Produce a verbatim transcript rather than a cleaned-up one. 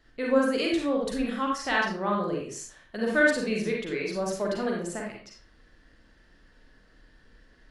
It was the interval between Hochstadt and Ramillies, and the first of these victories was foretelling the second.